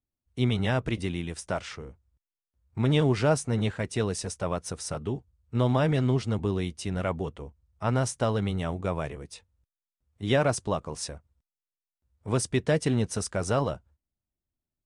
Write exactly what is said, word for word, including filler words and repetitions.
И меня определили в старшую. Мне ужасно не хотелось оставаться в саду, но маме нужно было идти на работу, она стала меня уговаривать. Я расплакался. Воспитательница сказала: